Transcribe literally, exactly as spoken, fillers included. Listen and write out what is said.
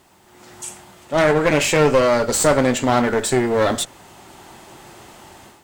All right, we're going to show the the seven inch monitor too. Or I'm